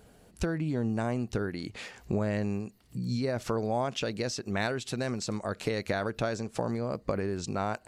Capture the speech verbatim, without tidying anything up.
thirty or nine thirty when, yeah, for launch, I guess it matters to them in some archaic advertising formula, but it is not